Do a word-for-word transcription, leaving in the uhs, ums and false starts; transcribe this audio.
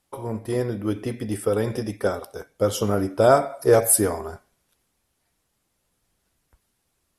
Il gioco contiene due tipi differenti di carte: personalità e azione.